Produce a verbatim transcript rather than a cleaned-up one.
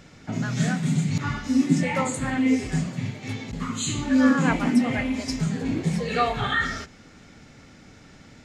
나고요. 즐거운 사람들이 하나 맞춰갈 때 저는 즐거운